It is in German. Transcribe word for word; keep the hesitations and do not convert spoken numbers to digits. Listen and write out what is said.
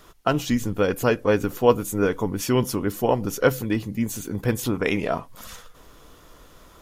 Anschließend war er zeitweise Vorsitzender der Kommission zur Reform des öffentlichen Dienstes in Pennsylvania.